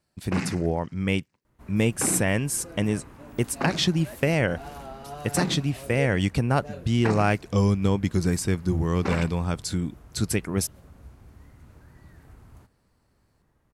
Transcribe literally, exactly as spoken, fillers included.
Infinity War made makes sense and is it's actually fair. It's actually fair. You cannot be like, oh no, because I saved the world and I don't have to to take risks.